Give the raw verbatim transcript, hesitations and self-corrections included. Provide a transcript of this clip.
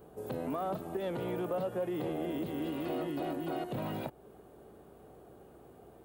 待ってみるばかり